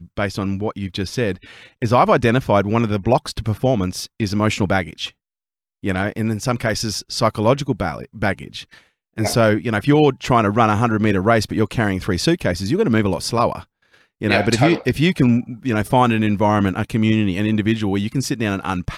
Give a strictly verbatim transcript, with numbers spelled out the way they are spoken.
based on what you've just said, is I've identified one of the blocks to performance is emotional baggage, you know, and in some cases, psychological baggage. And yeah. so, you know, if you're trying to run a hundred meter race, but you're carrying three suitcases, you're going to move a lot slower. You know, yeah, but totally. if you if you can, you know, find an environment, a community, an individual where you can sit down and